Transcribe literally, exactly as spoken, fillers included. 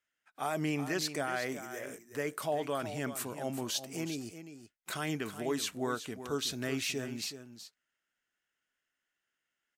I mean, this guy, they called on him for almost any kind of voice work, impersonations.